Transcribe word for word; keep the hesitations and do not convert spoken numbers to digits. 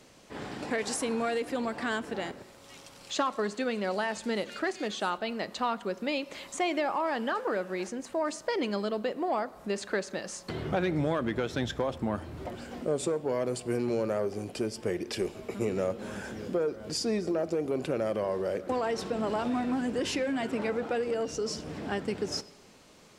Purchasing more, they feel more confident. Shoppers doing their last-minute Christmas shopping that talked with me say there are a number of reasons for spending a little bit more this Christmas. I think more because things cost more. Uh, so far, I spend more than I was anticipated to, you know. But the season, I think, going to turn out all right. Well, I spent a lot more money this year, and I think everybody else is. I think it's